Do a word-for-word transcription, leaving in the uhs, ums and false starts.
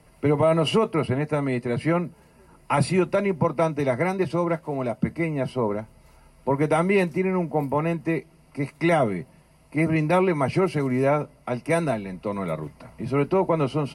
Pero para nosotros en esta administración ha sido tan importante las grandes obras como las pequeñas obras, porque también tienen un componente que es clave, que es brindarle mayor seguridad al que anda en el entorno de la ruta. Y sobre todo cuando son